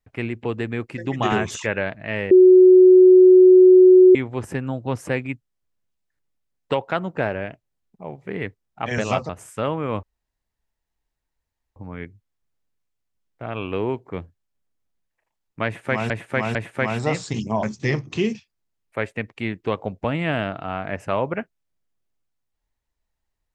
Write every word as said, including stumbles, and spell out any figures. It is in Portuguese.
aquele poder meio que do Semideus. máscara, é, e você não consegue tocar no cara. Ao ver Exata. apelatação, meu amigo, tá louco. Mas faz, Mas, faz, faz, mas, faz, faz mas tempo, assim, ó, faz tempo que faz tempo que tu acompanha a- essa obra?